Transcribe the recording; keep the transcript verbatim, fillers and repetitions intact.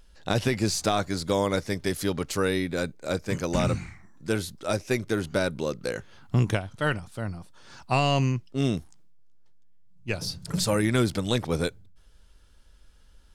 I think his stock is gone. I think they feel betrayed. I I think a lot of there's I think there's bad blood there. Okay, fair enough. Fair enough. Um, mm. Yes. I'm sorry. You know who's been linked with it?